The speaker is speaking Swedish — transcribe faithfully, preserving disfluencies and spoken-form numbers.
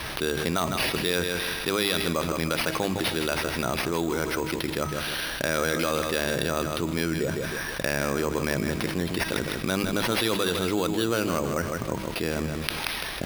finans. Så det, det var ju egentligen bara för att min bästa kompis ville läsa finans. Det var oerhört tråkigt tyckte jag. Eh, och jag är glad att jag, jag tog mig ur det eh, och jobbade med, med teknik istället. Men, men sen så jobbade jag som rådgivare några år och eh,